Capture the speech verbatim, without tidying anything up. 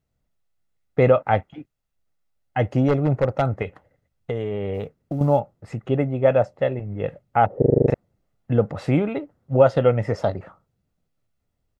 Pero aquí, aquí hay algo importante. Eh, uno, si quiere llegar a Challenger, hace lo posible o hace lo necesario.